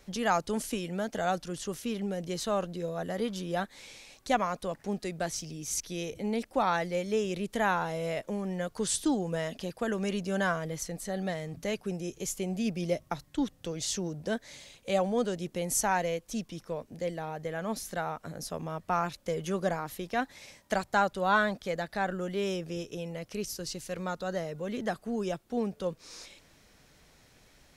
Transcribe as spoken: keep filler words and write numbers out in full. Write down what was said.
girato un film, tra l'altro il suo film di esordio alla regia, chiamato appunto I Basilischi, nel quale lei ritrae un costume che è quello meridionale essenzialmente, quindi estendibile a tutto il sud e a un modo di pensare tipico della, della nostra insomma, parte geografica, trattato anche da Carlo Levi in Cristo si è fermato ad Eboli, da cui appunto